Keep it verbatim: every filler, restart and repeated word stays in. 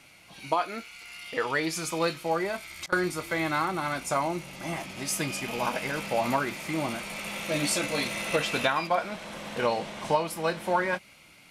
button. It raises the lid for you, turns the fan on on its own. Man, these things get a lot of airflow. I'm already feeling it. Then you simply push the down button. It'll close the lid for you.